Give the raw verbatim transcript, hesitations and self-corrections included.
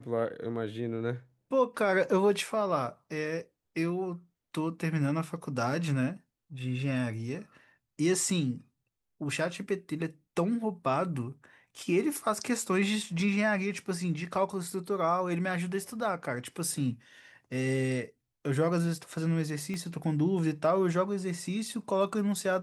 eu imagino, né? Pô, cara, eu vou te falar, é, eu tô terminando a faculdade, né, de engenharia, e assim, o ChatGPT ele é tão roubado que ele faz questões de, de engenharia, tipo assim, de cálculo estrutural, ele me ajuda a estudar, cara, tipo assim, é, eu jogo, às vezes, tô fazendo um exercício, eu tô com dúvida e tal, eu jogo o exercício, coloco o enunciado